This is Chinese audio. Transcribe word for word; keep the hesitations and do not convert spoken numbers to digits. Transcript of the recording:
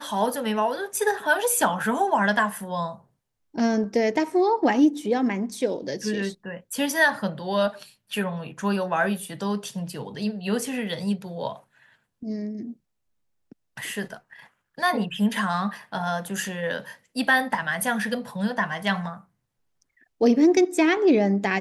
好久没玩，我就记得好像是小时候玩的大富翁。嗯，对，大富翁玩一局要蛮久的，对其实。对对，其实现在很多这种桌游玩一局都挺久的，因尤其是人一多。嗯，是的，那你平常呃，就是一般打麻将是跟朋友打麻将吗？我一般跟家里人打